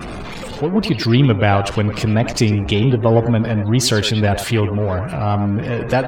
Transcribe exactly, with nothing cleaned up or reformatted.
What would you dream about when connecting game development and research in that field more? Um, that